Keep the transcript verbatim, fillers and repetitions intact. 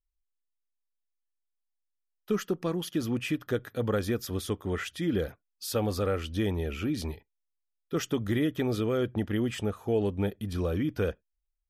То, что по-русски звучит как образец высокого штиля, самозарождение жизни, то, что греки называют непривычно холодно и деловито,